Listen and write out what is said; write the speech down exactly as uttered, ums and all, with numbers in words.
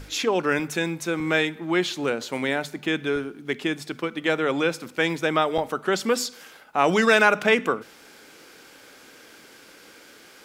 Children tend to make wish lists. When we ask the kid to, the kids to put together a list of things they might want for Christmas, uh, we ran out of paper.